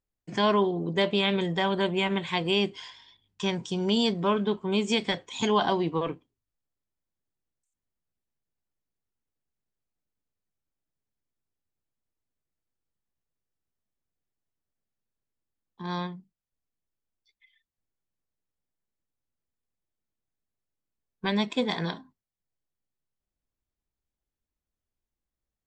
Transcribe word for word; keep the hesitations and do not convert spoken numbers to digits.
هزار، وده بيعمل ده وده بيعمل حاجات. كان كمية برضو كوميديا كانت حلوة قوي برضو. اه. ما انا كده انا.